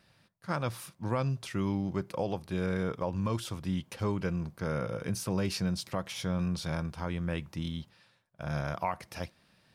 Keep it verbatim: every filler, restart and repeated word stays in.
kind of run through with all of the, well, most of the code and uh, installation instructions and how you make the uh, architect